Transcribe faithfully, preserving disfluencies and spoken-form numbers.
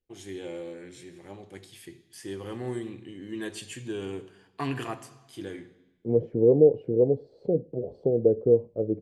J'ai euh, j'ai vraiment pas kiffé. C'est vraiment une, une attitude euh, ingrate qu'il a eue. Moi, je suis vraiment, je suis vraiment cent pour cent d'accord avec